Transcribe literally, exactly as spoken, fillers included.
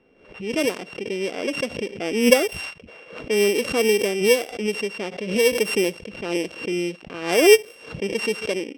Hiedannaast is er dessa endast und ich habe mir dann hier diese Seite hier, das möchte ich alles ziemlich ein und es ist dann